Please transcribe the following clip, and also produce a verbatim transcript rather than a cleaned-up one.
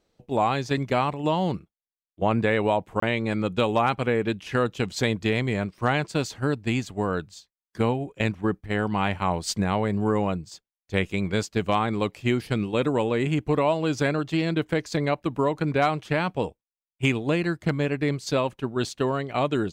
lies in God alone. One day while praying in the dilapidated church of Saint Damien, Francis heard these words, "Go and repair my house, now in ruins." Taking this divine locution literally, he put all his energy into fixing up the broken-down chapel. He later committed himself to restoring others